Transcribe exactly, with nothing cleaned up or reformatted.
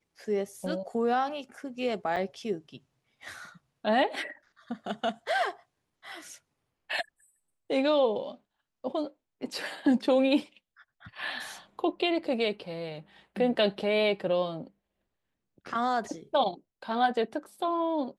vs 어. 고양이 크기의 말 키우기. 에? 이거 혼, 종이 코끼리 크기의 개. 그러니까 개의 그런 강아지. 특성, 강아지의 특성